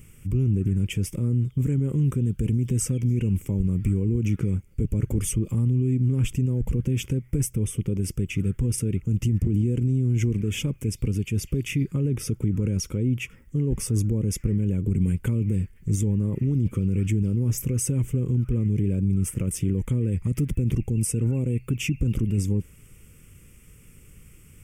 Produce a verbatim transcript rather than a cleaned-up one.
Blândă din acest an, vremea încă ne permite să admirăm fauna biologică. Pe parcursul anului, Mlaștina ocrotește peste o sută de specii de păsări. În timpul iernii, în jur de șaptesprezece specii aleg să cuibărească aici, în loc să zboare spre meleaguri mai calde. Zona unică în regiunea noastră se află în planurile administrației locale, atât pentru conservare cât și pentru dezvoltare.